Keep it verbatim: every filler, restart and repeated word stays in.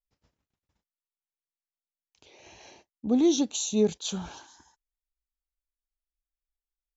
ближе к сердцу